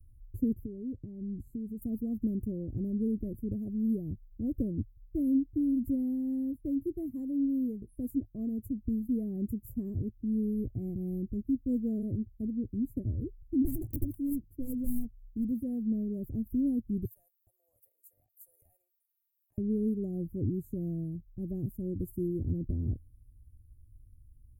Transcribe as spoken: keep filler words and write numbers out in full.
truthfully, and she's a self-love mentor, and I'm really grateful to have you here. Welcome. Thank you, Jess. Thank you for having me. It's such an honor to be here and to chat with you, and thank you for the incredible intro. My absolute pleasure. You deserve no less. I feel like you deserve more of an intro, actually. I really love what you share about celibacy and about